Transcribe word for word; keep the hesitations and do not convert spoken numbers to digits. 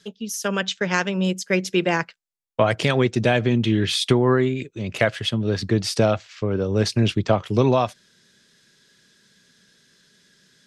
Thank you so much for having me. It's great to be back. Well, I can't wait to dive into your story and capture some of this good stuff for the listeners. We talked a little off